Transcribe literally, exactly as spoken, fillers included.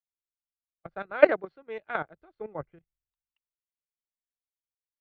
Ɔsanaa yɛ bosome a ɛtɔ so nwɔtwe.